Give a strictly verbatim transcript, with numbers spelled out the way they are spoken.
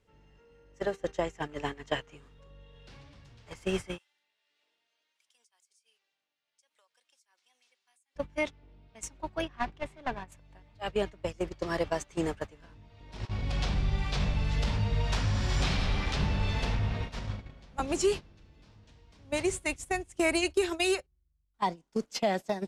सिर्फ सच्चाई सामने लाना चाहती हूँ, ऐसे ही सही। लेकिन चाची जी, जब लॉकर की चाबियाँ मेरे पास हैं तो फिर पैसों को कोई हाथ कैसे लगा सकता है? चाबियाँ तो पहले भी तुम्हारे पास थी ना प्रतिभा। मम्मी जी, मेरी सिक्स सेंस कह रही है कि हमें ये... अरे तू छह सेंस